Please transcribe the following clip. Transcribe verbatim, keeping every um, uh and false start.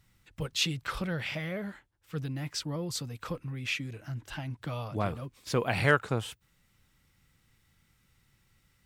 But she'd cut her hair for the next role, so they couldn't reshoot it, and thank God. Wow. You know? So a haircut